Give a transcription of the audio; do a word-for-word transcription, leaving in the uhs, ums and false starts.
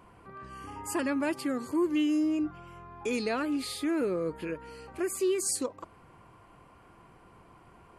سلام بچه ها، خوبین؟ الهی شکر. راستی یه سوال